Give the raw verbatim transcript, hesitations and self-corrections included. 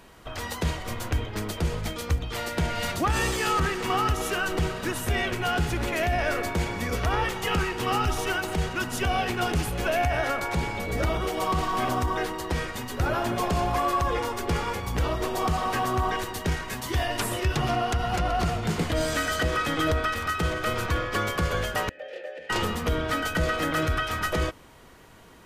When you're in motion, you seem not to care. You hide your emotions, no joy, no despair. You're the one that I want. You're the one, yes you are.